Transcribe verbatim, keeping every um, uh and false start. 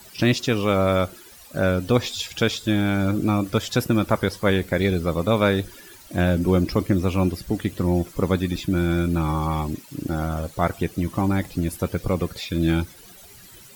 Szczęście, że dość wcześnie, na dość wczesnym etapie swojej kariery zawodowej byłem członkiem zarządu spółki, którą wprowadziliśmy na parkiet New Connect i niestety produkt się nie,